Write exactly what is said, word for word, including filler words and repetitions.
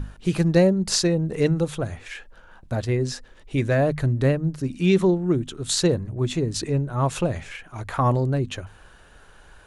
He condemned sin in the flesh, that is, he there condemned the evil root of sin which is in our flesh, our carnal nature.